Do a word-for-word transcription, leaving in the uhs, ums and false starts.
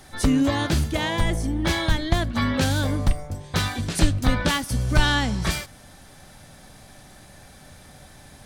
To all the guys, you know I love you, love. It took me by surprise.